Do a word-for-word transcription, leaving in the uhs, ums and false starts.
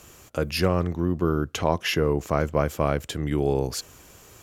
a John Gruber talk show five by five to mules.